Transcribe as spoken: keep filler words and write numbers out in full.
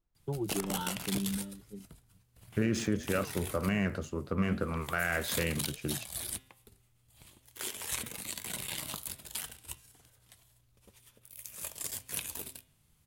studio anche. Non... Sì, sì, sì, assolutamente, assolutamente non è semplice.